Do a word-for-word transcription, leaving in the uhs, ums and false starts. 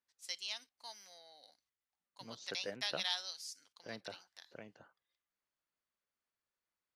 Serían como, como Unos treinta setenta, grados, como treinta, treinta. treinta.